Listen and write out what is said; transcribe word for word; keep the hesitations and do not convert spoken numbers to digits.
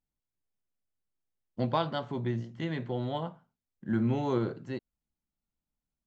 On parle d'infobésité, mais pour moi, le mot, euh, tu sais,